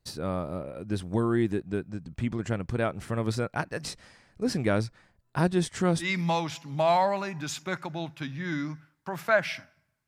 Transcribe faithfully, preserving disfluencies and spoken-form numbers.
uh, this worry that the, that the people are trying to put out in front of us. I, I just, listen, guys, I just trust the most morally despicable to you profession.